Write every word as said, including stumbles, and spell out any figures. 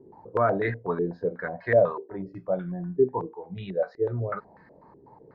Los vales pueden ser canjeados principalmente por comidas y almuerzos